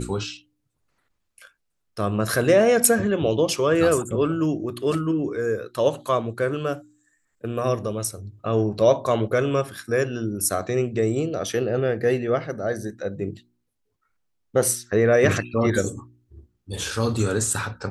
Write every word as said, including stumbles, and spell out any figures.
في وشي. طب ما تخليها هي تسهل الموضوع شوية وتقول له وتقول له اه توقع مكالمة النهاردة مثلا، أو توقع مكالمة في خلال الساعتين الجايين عشان أنا جاي لي واحد عايز يتقدم لي. بس مش هيريحك كتير راضي، أوي. مش راضية لسه حتى